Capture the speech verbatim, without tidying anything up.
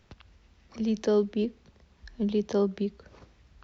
литл биг литл биг